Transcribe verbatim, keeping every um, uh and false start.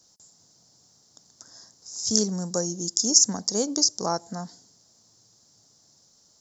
фильмы боевики смотреть бесплатно